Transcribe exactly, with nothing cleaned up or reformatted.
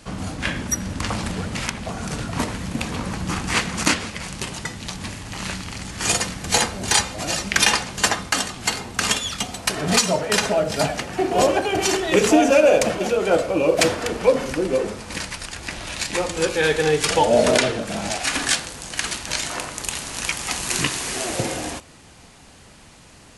It's like that. It is, isn't it? It'll go, hello, come, we go. Not uh, going to need to pop. Oh, look at that.